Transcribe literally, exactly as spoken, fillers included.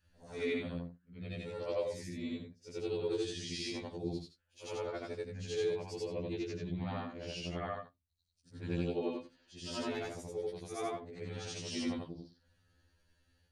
בני נקרא בסיסיים, סדר גודל של שישים אחוז, אפשר לקחת את משל ארצות הברית לדוגמה כהשוואה, כדי לראות ששם יחס חוב תוצר כ-שלושים אחוז.